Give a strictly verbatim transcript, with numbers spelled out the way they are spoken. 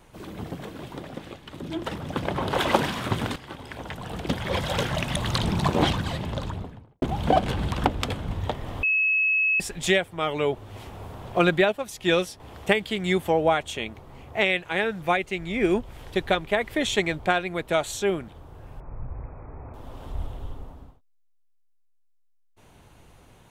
Jeff Marlowe on behalf of Skills, thanking you for watching, and I am inviting you to come kayak fishing and paddling with us soon.